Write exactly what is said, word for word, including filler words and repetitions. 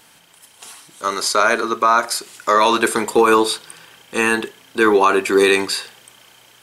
on the side of the box are all the different coils and their wattage ratings.